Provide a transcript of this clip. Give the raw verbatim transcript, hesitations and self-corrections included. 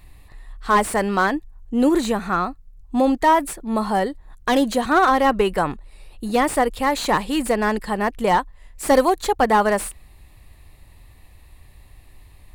हा सन्मान नूरजहाँ, मुमताज महल आणि जहाँआरा बेगम यांसारख्या शाही जनानखानातल्या सर्वोच्च पदावर असलेल्या